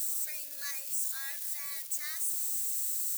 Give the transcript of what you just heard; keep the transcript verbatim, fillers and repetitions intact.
String lights are fantastic.